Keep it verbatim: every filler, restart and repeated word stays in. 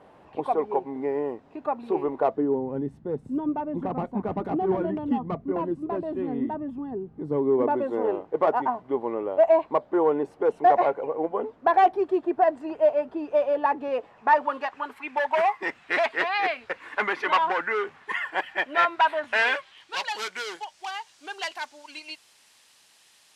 On seul comme gain. Sauver me caper en espèce. Non, m'pas besoin. M'pas pas caper en liquide, m'a payer en espèce. M'pas besoin. M'pas besoin. Et Patrick devant là. M'a payer en espèce, m'pas pas comprendre. Bagay qui qui qui perdit et qui et laguer buy one get one free bogo. Eh mais c'est ma bordeaux. Non, m'pas besoin. Même là, ouais, même là, il t'a pour